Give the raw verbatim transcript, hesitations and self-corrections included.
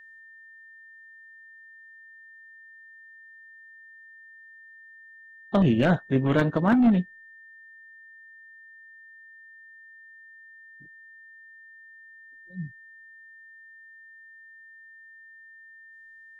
Oh iya, liburan kemana nih?